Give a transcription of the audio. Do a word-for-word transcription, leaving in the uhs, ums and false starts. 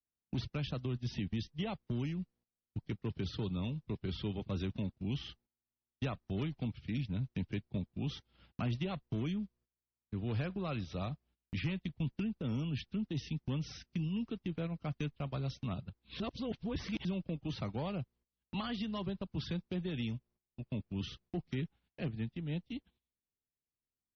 os prestadores de serviço de apoio, porque professor não, professor vou fazer concurso, de apoio, como fiz, né? Tem feito concurso, mas de apoio, eu vou regularizar gente com trinta anos, trinta e cinco anos, que nunca tiveram carteira de trabalho assinada. Se não fosse fazer um concurso agora, mais de noventa por cento perderiam o concurso. Porque, evidentemente,